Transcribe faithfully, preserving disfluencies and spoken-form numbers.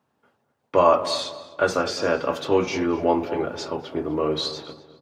But as I said, I've told you the one thing that has helped me the most.